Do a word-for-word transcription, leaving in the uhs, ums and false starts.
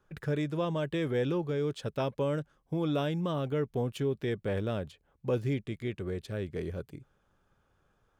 ખરીદવા માટે વહેલો ગયો છતાં પણ હું લાઈનમાં આગળ પહોંચ્યો તે પહેલાં જ બધી ટિકિટ વેચાઈ ગઈ હતી.